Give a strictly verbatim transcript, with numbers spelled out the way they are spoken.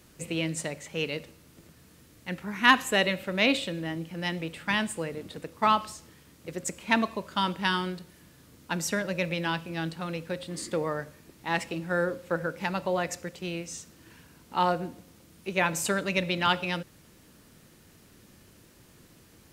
the insects hate it. And perhaps that information then can then be translated to the crops. If it's a chemical compound, I'm certainly going to be knocking on Toni Kutchen's door, asking her for her chemical expertise. Um, yeah, I'm certainly going to be knocking on